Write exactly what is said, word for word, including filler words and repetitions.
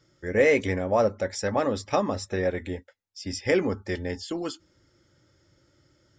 Kui reeglina vaadatakse vanust hammaste järgi, siis Helmutil neid suus